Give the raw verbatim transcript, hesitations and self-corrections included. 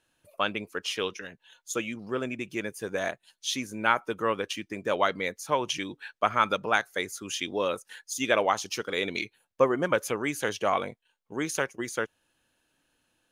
funding for children. So you really need to get into that. She's not the girl that you think that white man told you behind the blackface who she was. So you got to watch the trick of the enemy. But remember to research, darling. Research, research.